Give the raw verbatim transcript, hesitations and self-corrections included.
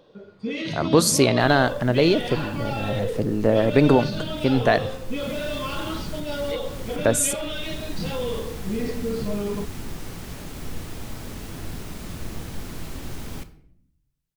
بص يعني انا انا ليا في ال في البينج بونج اكيد انت عارف. بس